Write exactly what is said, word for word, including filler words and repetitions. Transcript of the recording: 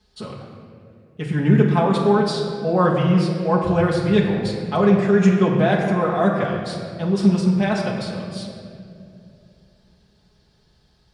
If you're new to power sports, O R Vs, or Polaris vehicles, I would encourage you to go back through our archives and listen to some past episodes.